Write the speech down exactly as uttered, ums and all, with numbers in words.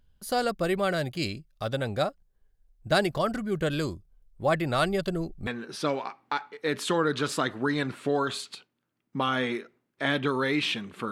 సాల పరిమాణానికి అదనంగా, దాని కాంట్రిబ్యూటర్లు వాటి నాణ్యతను And so I, it sort of just like reinforced my adoration for